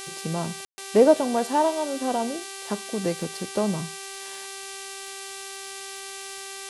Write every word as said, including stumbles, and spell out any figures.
있지만 내가 정말 사랑하는 사람이 자꾸 내 곁을 떠나.